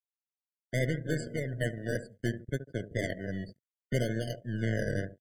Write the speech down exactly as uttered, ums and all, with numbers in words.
I think this one has less big picture problems, but a lot more